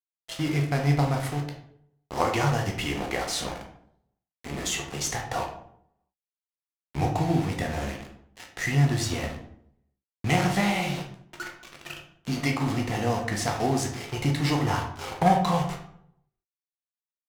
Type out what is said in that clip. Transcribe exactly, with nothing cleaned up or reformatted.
pieds épanés par ma faute. Regarde à tes pieds, mon garçon. Une surprise t'attend. Moko ouvrit un œil, puis un deuxième. Merveille! Il découvrit alors que sa rose était toujours là, encore